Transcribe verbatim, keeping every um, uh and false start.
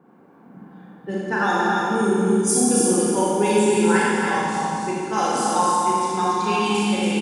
The town grew suitable for grazing livestock because of its mountainous terrain.